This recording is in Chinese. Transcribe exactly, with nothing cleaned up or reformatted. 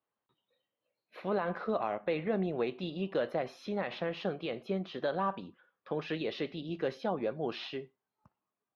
弗兰克尔被任命为第一个在西奈山圣殿兼职的拉比，同时也是第一个校园牧师。